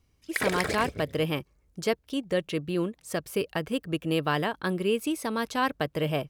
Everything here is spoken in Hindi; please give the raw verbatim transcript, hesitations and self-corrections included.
समाचार पत्र हैं, जबकि द ट्रिब्यून सबसे अधिक बिकने वाला अंग्रेज़ी समाचार पत्र है।